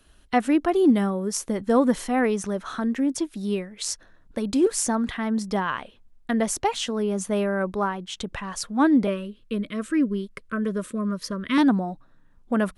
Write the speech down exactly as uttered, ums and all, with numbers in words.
Everybody knows that though the fairies live hundreds of years, they do sometimes die, and especially as they are obliged to pass one day in every week under the form of some animal, when of